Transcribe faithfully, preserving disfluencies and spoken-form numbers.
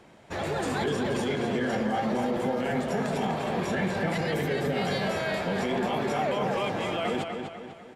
This is the season here on Rock one oh four point nine Sports Talk. Thanks for coming in a good time. Located on the top of